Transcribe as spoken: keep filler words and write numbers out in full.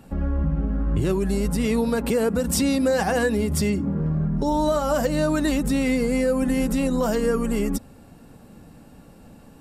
يا وليدي وما كابرتي ما عانيتي، الله يا وليدي يا وليدي الله يا وليدي.